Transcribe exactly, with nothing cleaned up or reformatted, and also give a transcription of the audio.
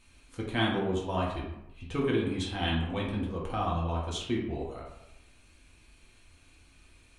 The candle was lighted. He took it in his hand and went into the parlour like a sleepwalker.